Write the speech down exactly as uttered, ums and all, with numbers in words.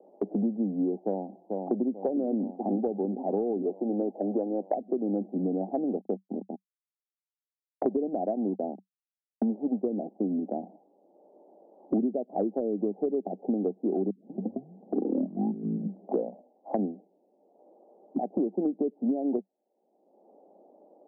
드리기 위해서 그들이 꺼낸 방법은 바로 예수님을 공경에 빠뜨리는 질문을 하는 것이었습니다. 그들은 말합니다. 이십이 절 말씀입니다. 우리가 가이사에게 세를 바치는 것이 옳으니까 하니 마치 예수님께 중요한 것